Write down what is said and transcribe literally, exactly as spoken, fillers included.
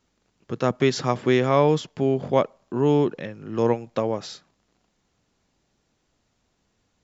Pertapis Halfway House Poh Huat Road and Lorong Tawas